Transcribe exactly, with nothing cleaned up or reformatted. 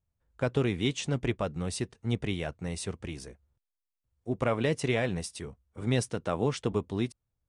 который вечно преподносит неприятные сюрпризы. Управлять реальностью, вместо того, чтобы плыть